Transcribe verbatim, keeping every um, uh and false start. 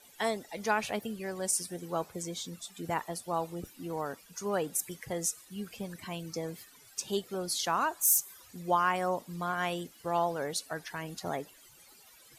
And Josh, I think your list is really well positioned to do that as well with your droids, because you can kind of take those shots while my brawlers are trying to like